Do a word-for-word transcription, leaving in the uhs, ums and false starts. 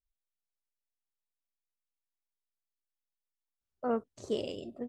Ok, entonces